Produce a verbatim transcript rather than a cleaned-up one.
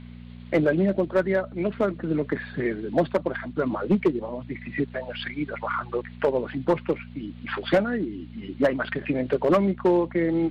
en la línea contraria, no solamente de lo que se demuestra, por ejemplo, en Madrid, que llevamos diecisiete años seguidos bajando todos los impuestos y, y funciona, y, y hay más crecimiento económico que en,